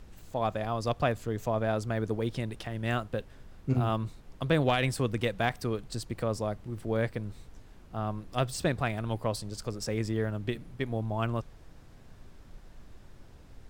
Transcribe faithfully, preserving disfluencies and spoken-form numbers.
five hours. I played through five hours maybe the weekend it came out, but mm. um, I've been waiting sort of to get back to it just because like with work and um, I've just been playing Animal Crossing just because it's easier and a bit bit more mindless.